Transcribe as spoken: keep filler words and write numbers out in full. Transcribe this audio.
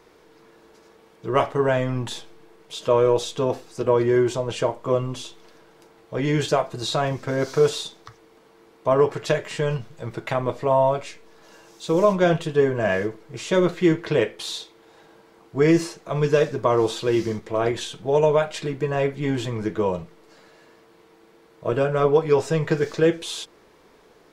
the wraparound style stuff that I use on the shotguns. I use that for the same purpose, barrel protection and for camouflage. So what I'm going to do now is show a few clips with and without the barrel sleeve in place while I've actually been out using the gun. I don't know what you'll think of the clips.